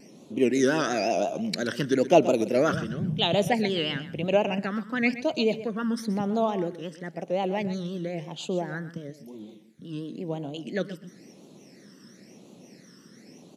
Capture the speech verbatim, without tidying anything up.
prioridad a, a la gente local para que trabaje, ¿no? Claro, esa es la idea. Primero arrancamos con esto y después vamos sumando a lo que es la parte de albañiles, ayudantes y, y bueno, y lo que...